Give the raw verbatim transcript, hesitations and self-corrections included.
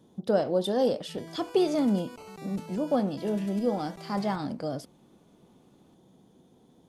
对，我觉得也是。它毕竟你，你如果你就是用了它这样一个